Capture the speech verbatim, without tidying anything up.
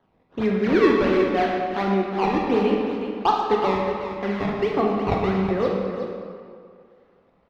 You really believe that our new polyclinics, hospitals, and nursing homes are being built?